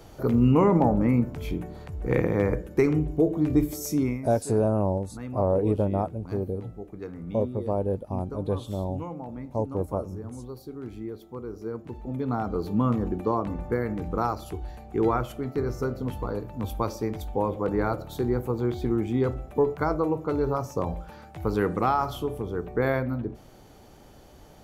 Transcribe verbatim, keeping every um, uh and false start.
Normalmente, é, tem um pouco de deficiência. Accidentals are either not included, né? um pouco de anemia, or provided on então, additional normalmente helper não fazemos buttons. As cirurgias, por exemplo, combinadas, mama, abdômen, perna e braço. Eu acho que o interessante nos, nos pacientes pós-bariátricos seria fazer cirurgia por cada localização. Fazer braço, fazer perna.